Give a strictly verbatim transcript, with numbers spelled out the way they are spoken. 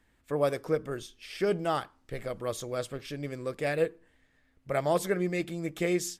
for why the Clippers should not pick up Russell Westbrook, shouldn't even look at it. But I'm also going to be making the case